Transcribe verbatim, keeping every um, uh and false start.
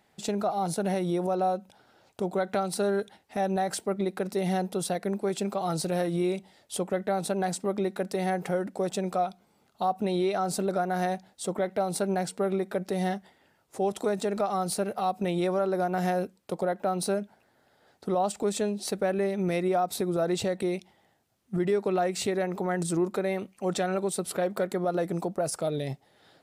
Question का answer है ये वाला, तो करेक्ट आंसर है। नेक्स्ट पर क्लिक करते हैं तो सेकंड क्वेश्चन का आंसर है ये, सो करेक्ट आंसर। नेक्स्ट पर क्लिक करते हैं थर्ड क्वेश्चन का आपने ये आंसर लगाना है, सो करेक्ट आंसर। नेक्स्ट पर क्लिक करते हैं फोर्थ क्वेश्चन का आंसर आपने ये वाला लगाना है, तो करेक्ट आंसर। तो लास्ट क्वेश्चन से पहले मेरी आपसे गुजारिश है कि वीडियो को लाइक शेयर एंड कमेंट ज़रूर करें और चैनल को सब्सक्राइब करके बेल आइकन को प्रेस कर लें।